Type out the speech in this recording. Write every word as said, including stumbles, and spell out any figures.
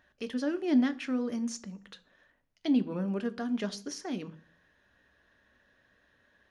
It was only a natural instinct. Any woman would have done just the same.